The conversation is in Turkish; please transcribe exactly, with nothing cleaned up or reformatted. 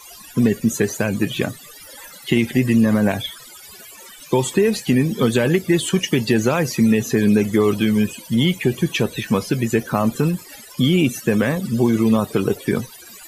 bu metni seslendireceğim. Keyifli dinlemeler. Dostoyevski'nin özellikle Suç ve Ceza isimli eserinde gördüğümüz iyi kötü çatışması bize Kant'ın iyi isteme buyruğunu hatırlatıyor.